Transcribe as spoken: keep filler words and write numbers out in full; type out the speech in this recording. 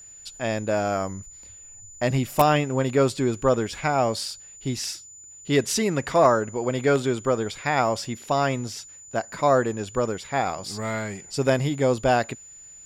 and um, and he find when he goes to his brother's house, he's he had seen the card, but when he goes to his brother's house, he finds that card in his brother's house. Right. So then he goes back